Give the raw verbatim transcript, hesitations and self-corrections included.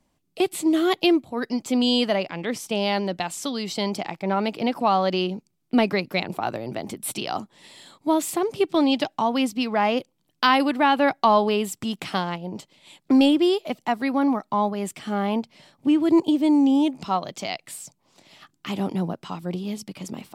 It's not important to me that I understand the best solution to economic inequality. My great-grandfather invented steel. While some people need to always be right, I would rather always be kind. Maybe if everyone were always kind, we wouldn't even need politics. I don't know what poverty is because my